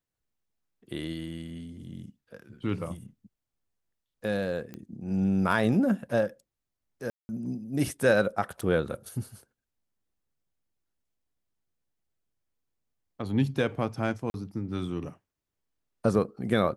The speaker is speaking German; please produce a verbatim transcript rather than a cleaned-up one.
Äh, Söder. Äh, nein, äh, äh, nicht der aktuelle. Also nicht der Parteivorsitzende Söder. Also genau,